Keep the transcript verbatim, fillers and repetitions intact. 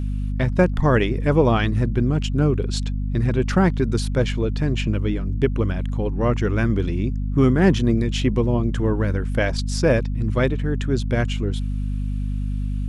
At that party, Eveline had been much noticed and had attracted the special attention of a young diplomat called Roger Lambilly, who, imagining that she belonged to a rather fast set, invited her to his bachelor's